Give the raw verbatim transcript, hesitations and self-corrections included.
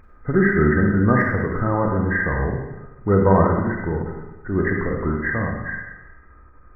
For this version, we must have a power in the soul whereby it is brought to its appropriate charge.